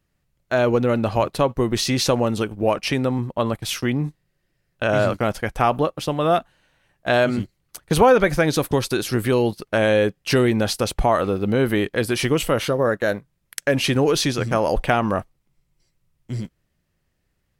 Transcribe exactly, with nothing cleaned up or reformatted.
uh, when they're in the hot tub, where we see someone's like watching them on like a screen, uh, mm-hmm. like on like a tablet or something like that. Um, because mm-hmm. one of the big things, of course, that's revealed uh, during this this part of the, the movie is that she goes for a shower again, and she notices like mm-hmm. a little camera. Mm-hmm.